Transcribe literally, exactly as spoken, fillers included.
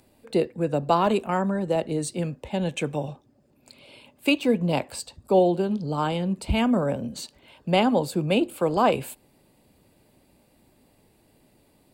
it with a body armor that is impenetrable. Featured next, golden lion tamarins, mammals who mate for life.